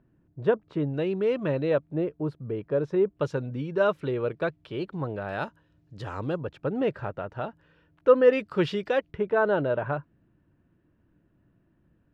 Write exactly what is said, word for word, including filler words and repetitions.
जब चेन्नई में मैंने अपने उस बेकर से पसंदीदा फ़्लेवर का केक मंगाया जहाँ मैं बचपन में खाता था, तो मेरी खुशी का ठिकाना न रहा।